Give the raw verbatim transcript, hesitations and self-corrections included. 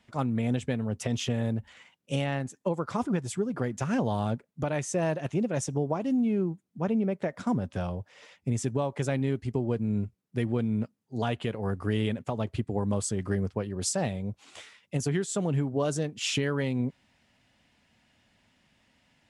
on management and retention. And over coffee, we had this really great dialogue. But I said, at the end of it, I said, well, why didn't you, why didn't you make that comment though? And he said, well, because I knew people wouldn't, they wouldn't like it or agree. And it felt like people were mostly agreeing with what you were saying. And so here's someone who wasn't sharing